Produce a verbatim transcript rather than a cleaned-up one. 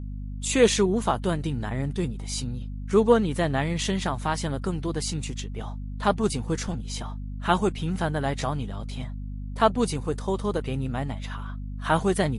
确实无法断定男人对你的心意。如果你在男人身上发现了更多的兴趣指标，他不仅会冲你笑，还会频繁的来找你聊天。他不仅会偷偷的给你买奶茶，还会在你